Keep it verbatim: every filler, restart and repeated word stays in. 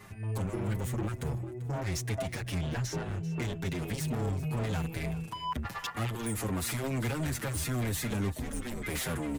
Con un nuevo formato, una estética que enlaza el periodismo con el arte. Algo de información, grandes canciones y la locura de empezar un